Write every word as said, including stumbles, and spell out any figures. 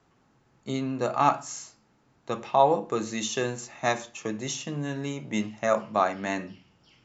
In the arts, the power positions have traditionally been held by men